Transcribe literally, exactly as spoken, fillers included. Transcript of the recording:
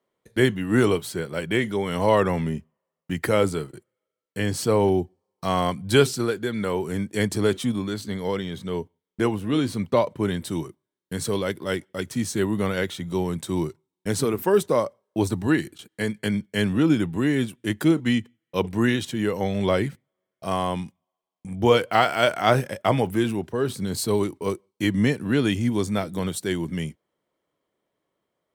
they'd be real upset. Like, they going hard on me because of it. And so um, just to let them know and, and to let you, the listening audience, know, there was really some thought put into it. And so like like like T said, we're going to actually go into it. And so the first thought was the bridge. And and and really the bridge, it could be a bridge to your own life. Um, but I, I, I, I'm a visual person, and so it, uh, it meant really he was not going to stay with me.